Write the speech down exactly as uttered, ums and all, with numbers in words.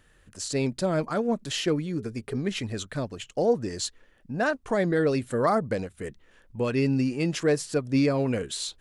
At the same time, I want to show you that the Commission has accomplished all this not primarily for our benefit, but in the interests of the owners.